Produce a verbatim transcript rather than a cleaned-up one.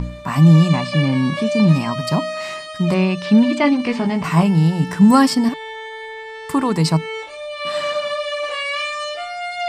많이 나시는 시즌이네요. 그죠? 근데 김 기자님께서는 다행히 근무하시는 프로 되셨